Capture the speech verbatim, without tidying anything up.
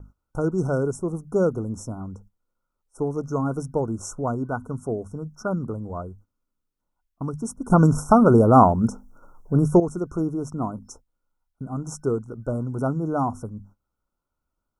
Toby heard a sort of gurgling sound, saw the driver's body sway back and forth in a trembling way, and was just becoming thoroughly alarmed when he thought of the previous night and understood that Ben was only laughing